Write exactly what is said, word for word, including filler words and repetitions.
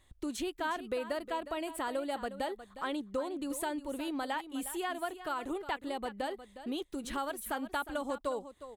तुझी कार बेदरकारपणे चालवल्याबद्दल आणि दोन दिवसांपूर्वी मला ई सी आर वर काढून टाकल्याबद्दल मी तुझ्यावर संतापलो होतो.